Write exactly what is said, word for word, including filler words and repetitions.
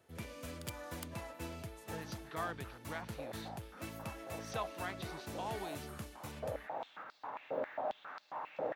This garbage, refuse, self-righteousness always